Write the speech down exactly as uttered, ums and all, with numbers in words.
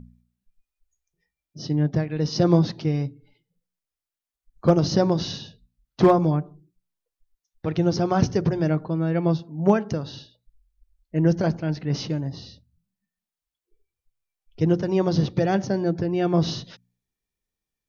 Señor, te agradecemos que conocemos tu amor, porque nos amaste primero cuando éramos muertos en nuestras transgresiones, que no teníamos esperanza, no teníamos